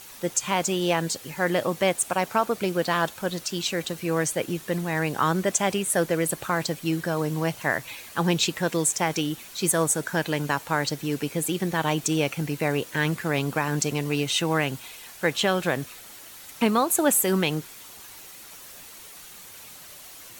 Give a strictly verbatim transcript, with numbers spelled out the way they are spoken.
the teddy and her little bits, but I probably would add, put a t-shirt of yours that you've been wearing on the teddy, so there is a part of you going with her. And when she cuddles Teddy, she's also cuddling that part of you, because even that idea can be very anchoring, grounding and reassuring for children. I'm also assuming